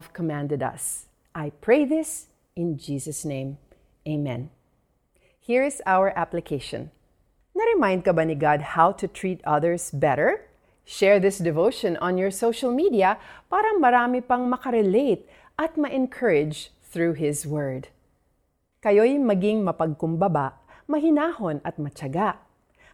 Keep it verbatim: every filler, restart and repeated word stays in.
commanded us. I pray this in Jesus' name. Amen. Here is our application. Na-remind ka ba ni God how to treat others better? Share this devotion on your social media para marami pang makarelate at ma-encourage through His Word. Kayo'y maging mapagkumbaba, mahinahon at matyaga.